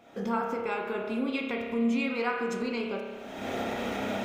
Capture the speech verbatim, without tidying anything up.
सिद्धार्थ से प्यार करती हूँ, ये टटपुंजी है मेरा, कुछ भी नहीं कर